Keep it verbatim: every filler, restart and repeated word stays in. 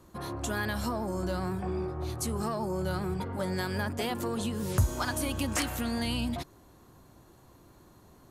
Trying to hold on, to hold on when I'm not there for you. Wanna take a different lane.